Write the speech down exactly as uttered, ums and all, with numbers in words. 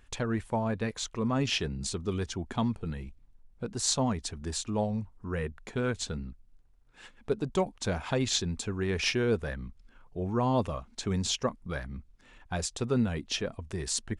terrified exclamations of the little company at the sight of this long red curtain. But the doctor hastened to reassure them, or rather to instruct them, as to the nature of this peculiar